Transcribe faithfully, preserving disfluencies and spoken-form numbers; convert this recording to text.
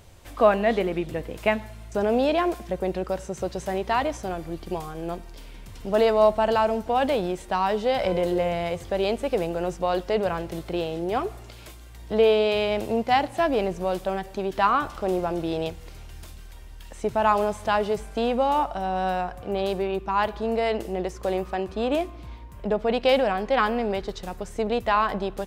con delle biblioteche. Sono Miriam, frequento il corso sociosanitario e sono all'ultimo anno. Volevo parlare un po' degli stage e delle esperienze che vengono svolte durante il triennio. Le... In terza viene svolta un'attività con i bambini. Si farà uno stage estivo eh, nei baby parking, nelle scuole infantili, dopodiché durante l'anno invece c'è la possibilità di